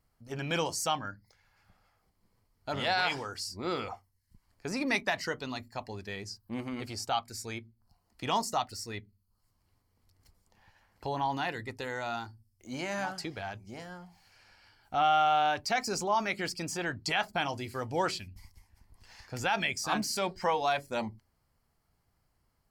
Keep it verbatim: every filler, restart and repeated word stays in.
in the middle of summer. That would yeah. be way worse. Because you can make that trip in like a couple of days mm-hmm. if you stop to sleep. If you don't stop to sleep, pull an all-nighter, get there, uh, yeah. not too bad. Yeah. Uh, Texas lawmakers consider death penalty for abortion. Because that makes sense. I'm so pro-life that I'm